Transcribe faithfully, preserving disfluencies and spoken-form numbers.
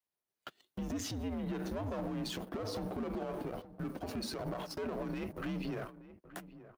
Il décide immédiatement d'envoyer sur place son collaborateur, le professeur Marcel René Rivière.